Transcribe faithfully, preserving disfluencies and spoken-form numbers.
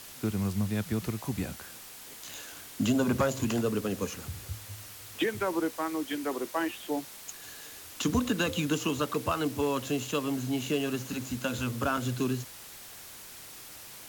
w którym rozmawia Piotr Kubiak. Dzień dobry Państwu, dzień dobry Panie Pośle. Dzień dobry Panu, dzień dobry Państwu. Czy burty, do jakich doszło w Zakopanem po częściowym zniesieniu restrykcji także w branży turystycznej,